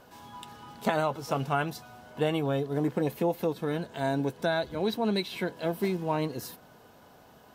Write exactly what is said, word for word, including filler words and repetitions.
Can't help it sometimes. But anyway, we're going to be putting a fuel filter in, and with that, you always want to make sure every line is